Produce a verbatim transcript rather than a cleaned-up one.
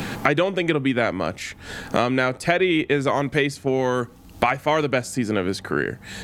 I don't think it'll be that much. Um, now, Teddy is on pace for by far the best season of his career.